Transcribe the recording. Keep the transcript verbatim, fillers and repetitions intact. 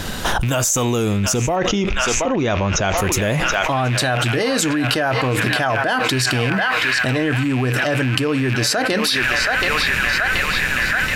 The Saloon. So, Barkeep, so what do we have on tap for today? On tap today is a recap of the Cal Baptist game, an interview with Evan Gilliard the second,